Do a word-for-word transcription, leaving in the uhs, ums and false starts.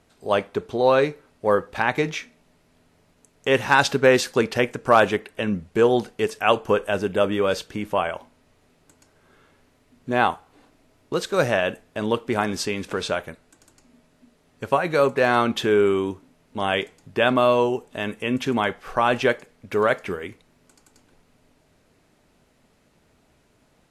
like deploy or package, it has to basically take the project and build its output as a W S P file. Now, let's go ahead and look behind the scenes for a second. If I go down to my demo and into my project directory,